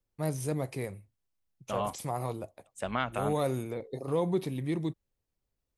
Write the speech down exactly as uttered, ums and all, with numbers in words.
ما الزمكان. مش عارف اه، تسمع عنها ولا لا. سمعت اللي عنها. هو ال- الرابط اللي بيربط